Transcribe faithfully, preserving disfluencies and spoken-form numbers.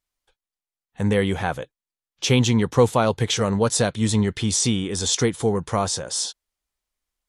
And there you have it. Changing your profile picture on WhatsApp using your P C is a straightforward process.